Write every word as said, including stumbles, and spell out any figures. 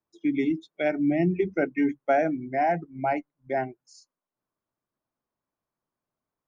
releases were mainly produced by Mad Mike Banks.